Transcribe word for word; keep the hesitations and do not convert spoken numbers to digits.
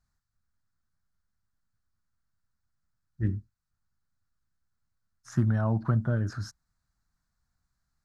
Sí, sí me he dado cuenta de eso.